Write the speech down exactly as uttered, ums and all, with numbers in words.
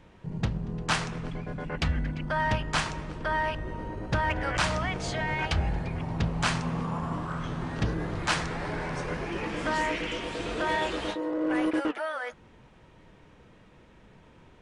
Like, like, like a bullet train. Like, like, like a bullet.